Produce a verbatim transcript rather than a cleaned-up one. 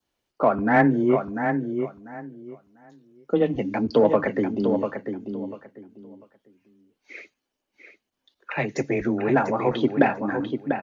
ก่อนหน้านี้ก่อนหน้านี้ก่อนหน้านี้ก็ยังเห็นทำตัวปกติดีปกติดีปกติดีใครจะไปรู้ล่ะว่าเขาคิดแบบนั้นคิดแบบ